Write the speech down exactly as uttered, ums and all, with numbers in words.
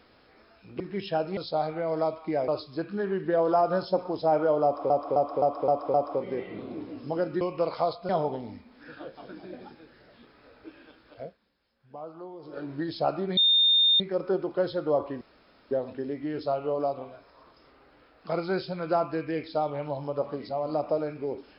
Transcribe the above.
जिनकी शादियां साहिब औलाद की बस जितने भी बे औलाद हैं सबको साहिब औलाद करात करात करात करात करात कर दे, मगर जो दरखास्तें हो गई हैं, बाज लोग भी शादी नहीं करते तो कैसे दुआ की उनके लिए कि ये साहिब औलाद हो जाए। कर्जे से निजात दे दे एक साहब है मोहम्मद अकील साहब, अल्लाह ताला इनको